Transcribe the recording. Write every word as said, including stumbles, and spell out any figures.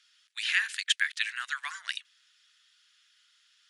We half expected another volley.